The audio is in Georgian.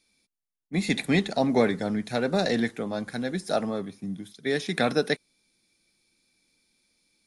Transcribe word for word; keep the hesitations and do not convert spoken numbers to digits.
მისი თქმით, ამგვარი განვითარება ელექტრო მანქანების წარმოების ინდუსტრიაში გარდა ტექნოლოგიების